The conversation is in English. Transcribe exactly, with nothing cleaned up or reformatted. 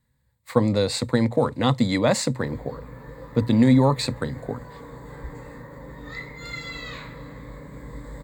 from the Supreme Court, not the U S Supreme Court, but the New York Supreme Court.